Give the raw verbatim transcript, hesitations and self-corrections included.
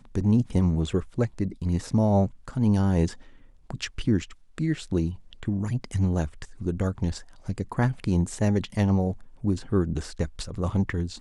beneath him was reflected in his small, cunning eyes, which pierced fiercely to right and left through the darkness like a crafty and savage animal who has heard the steps of the hunters.